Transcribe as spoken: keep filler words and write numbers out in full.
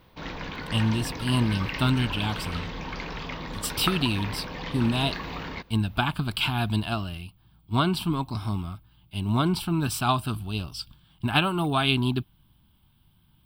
and this band named Thunder Jackson. It's two dudes who met in the back of a cab in L A. One's from Oklahoma, and one's from the south of Wales. And I don't know why you need to